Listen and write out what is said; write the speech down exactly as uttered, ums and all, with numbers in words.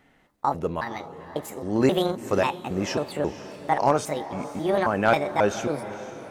of the moment. It's living for that initial truth. But honestly, you and I know that those truths